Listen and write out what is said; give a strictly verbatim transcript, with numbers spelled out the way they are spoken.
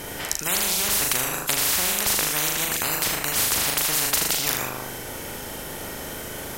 Many years ago, a famous Arabian alchemist had visited Europe.